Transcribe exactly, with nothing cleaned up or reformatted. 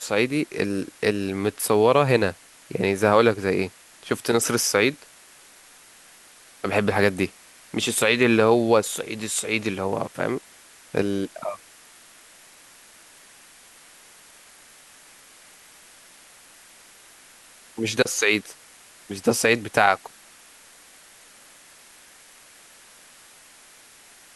الصعيدي ال- المتصورة هنا. يعني زي هقولك زي ايه، شفت نصر الصعيد؟ انا بحب الحاجات دي. مش الصعيدي اللي هو الصعيدي الصعيدي اللي هو فاهم. ال... آه. مش ده الصعيد، مش ده الصعيد بتاعك.